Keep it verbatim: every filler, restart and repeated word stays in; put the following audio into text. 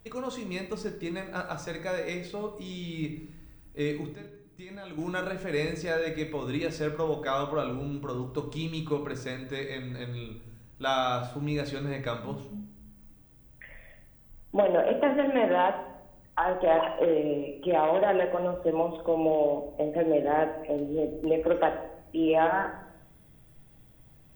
¿Qué conocimientos se tienen a, acerca de eso? Y eh, ¿usted tiene alguna referencia de que podría ser provocado por algún producto químico presente en, en las fumigaciones de campos? Bueno, esta enfermedad eh, que ahora la conocemos como enfermedad eh, nefropatía